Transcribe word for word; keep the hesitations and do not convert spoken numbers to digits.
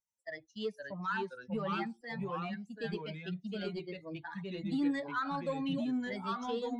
sărăcie, șomaj, violență, lipsite de perspectivele de dezvoltare. Din anul două mii unsprezece,